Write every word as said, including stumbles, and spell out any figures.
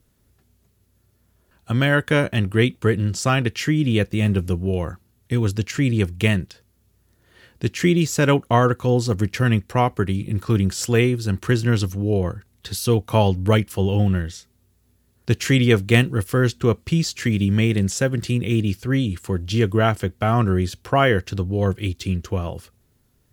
America and Great Britain signed a treaty at the end of the war. It was the Treaty of Ghent. The treaty set out articles of returning property, including slaves and prisoners of war, to so-called rightful owners. The Treaty of Ghent refers to a peace treaty made in seventeen eighty-three for geographic boundaries prior to the War of eighteen twelve.